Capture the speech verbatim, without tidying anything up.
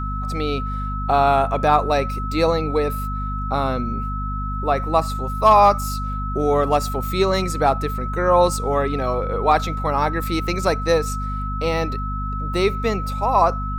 to me uh, about, like, dealing with, um, like, lustful thoughts or lustful feelings about different girls or, you know, watching pornography, things like this. And they've been taught